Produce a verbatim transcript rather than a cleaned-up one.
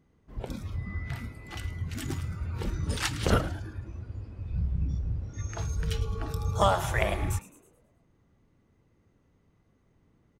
Poor friends.